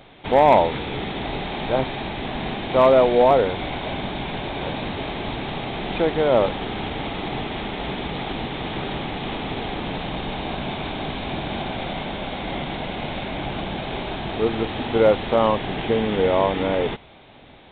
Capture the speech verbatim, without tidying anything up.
balls. That's, that's all that water. Check it out. We'll listen to that sound continually all night.